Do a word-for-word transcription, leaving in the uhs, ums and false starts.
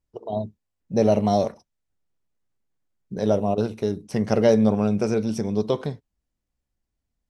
Del armador. El armador es el que se encarga de normalmente hacer el segundo toque.